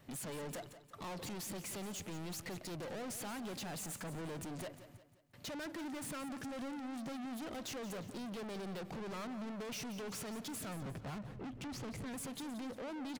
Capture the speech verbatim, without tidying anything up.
sayıldı. altı yüz seksen üç bin yüz kırk yedi oysa geçersiz kabul edildi. Çanakkale'de sandıkların yüzde yüzü açıldı. İl genelinde kurulan bin beş yüz doksan iki sandıkta üç yüz seksen sekiz bin on bir